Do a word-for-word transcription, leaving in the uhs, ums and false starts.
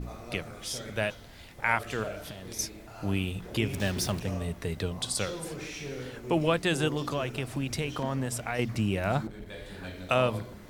givers, that after an offense, we give them something that they don't deserve. But what does it look like if we take on this idea of